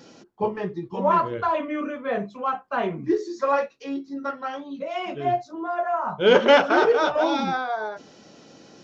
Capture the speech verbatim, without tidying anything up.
Commenting, commenting. What time you revenge? What time? This is like eight in the night. Hey, that's murder.